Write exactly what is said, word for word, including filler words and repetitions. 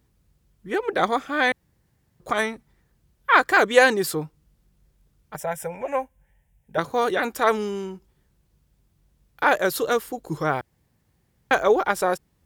Wiem da hɔ hann kwan a kaa biara ni so. Asasemono da hɔ yantam a ɛso afu kuhaa a ɛwɔ asase